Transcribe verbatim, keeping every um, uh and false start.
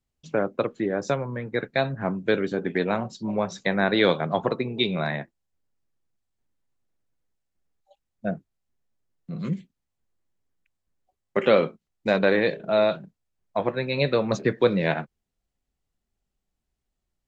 sudah terbiasa memikirkan hampir bisa dibilang semua skenario kan, overthinking lah ya. Nah, hmm, betul. Nah dari uh, overthinking itu meskipun ya